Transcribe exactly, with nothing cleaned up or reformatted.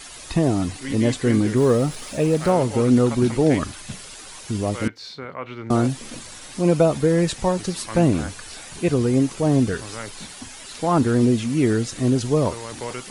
town in Estremadura, a hidalgo nobly born, who like a son went about various parts of Spain, Italy, and Flanders, squandering his years and his wealth.